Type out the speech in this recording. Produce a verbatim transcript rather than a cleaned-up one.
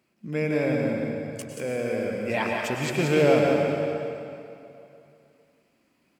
Men øh, øh, ja, så vi skal høre